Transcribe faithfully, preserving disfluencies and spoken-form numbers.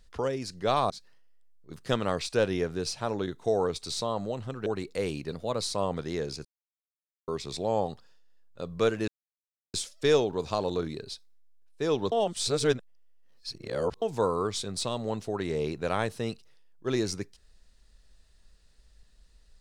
Praise God. We've come in our study of this Hallelujah Chorus to Psalm one forty-eight, and what a psalm it is. It's verses long, uh, but it is filled with hallelujahs, filled with psalms. See, a verse in Psalm one forty-eight that I think really is the